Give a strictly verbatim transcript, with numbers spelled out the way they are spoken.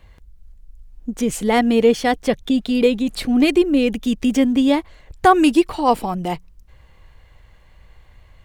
जिसलै मेरे शा चक्की कीड़े गी छूह्ने दी मेद कीती जंदी ऐ तां मिगी खौफ औंदा ऐ।